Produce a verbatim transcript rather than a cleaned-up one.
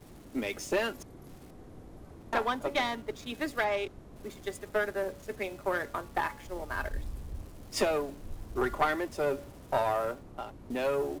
Makes sense. So once okay. again, the chief is right. We should just defer to the Supreme Court on factual matters. So requirements of are uh, no